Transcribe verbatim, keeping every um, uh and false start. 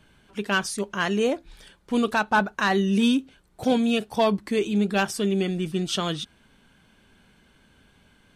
application aller pour nous capable aller combien cob que immigration lui-même devine changer.